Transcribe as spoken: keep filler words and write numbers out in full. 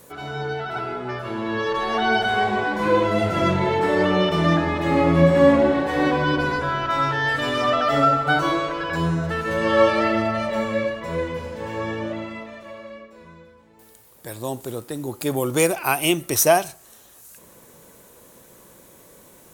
Perdón, pero tengo que volver a empezar.